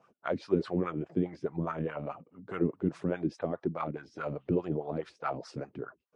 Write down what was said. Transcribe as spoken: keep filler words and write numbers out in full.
Actually, that's one of the things that my uh, good good friend has talked about is uh, building a lifestyle center.